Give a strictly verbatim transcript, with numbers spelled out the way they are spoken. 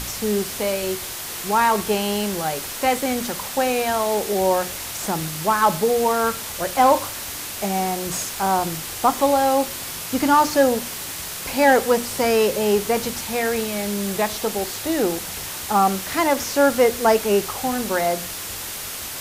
to, say, wild game like pheasant or quail or some wild boar or elk and um, buffalo. You can also pair it with, say, a vegetarian vegetable stew. Um, kind of serve it like a cornbread